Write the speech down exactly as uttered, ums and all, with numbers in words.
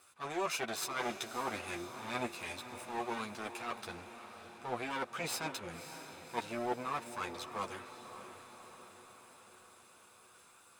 Alyosha decided to go to him in any case before going to the captain, though he had a presentiment that he would not find his brother.